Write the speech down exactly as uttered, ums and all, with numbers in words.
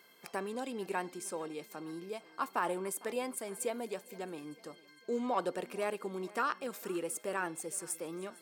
porta minori migranti soli e famiglie a fare un'esperienza insieme di affidamento, un modo per creare comunità e offrire speranza e sostegno